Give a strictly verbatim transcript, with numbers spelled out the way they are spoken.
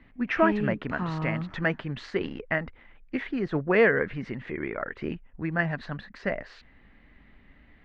We try hey, to make him Pa. understand, to make him see, and if he is aware of his inferiority, we may have some success.